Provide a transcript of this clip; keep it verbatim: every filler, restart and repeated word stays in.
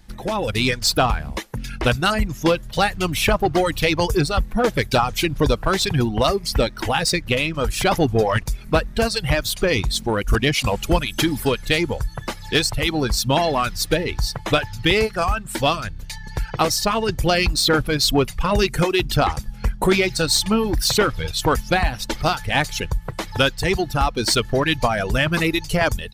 quality, and style. The nine foot Platinum Shuffleboard table is a perfect option for the person who loves the classic game of shuffleboard but doesn't have space for a traditional twenty-two foot table. This table is small on space, but big on fun. A solid playing surface with poly-coated top creates a smooth surface for fast puck action. The tabletop is supported by a laminated cabinet